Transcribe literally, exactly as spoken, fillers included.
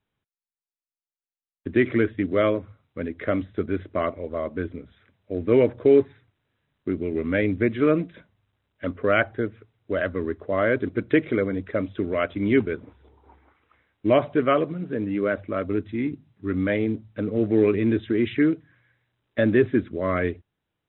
particularly well when it comes to this part of our business. Although, of course, we will remain vigilant and proactive wherever required, in particular when it comes to writing new business. Loss developments in the U S liability remain an overall industry issue, and this is why